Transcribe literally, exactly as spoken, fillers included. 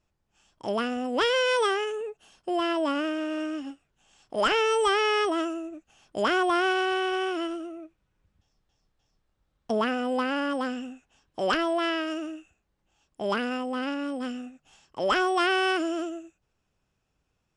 La la la, la la, la la la, la la, la la la, la la, la la la, la la.